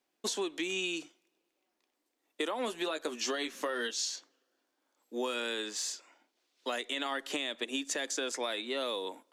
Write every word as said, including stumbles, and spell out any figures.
This would be, it'd almost be like if Dre First was like in our camp and he texts us like, yo,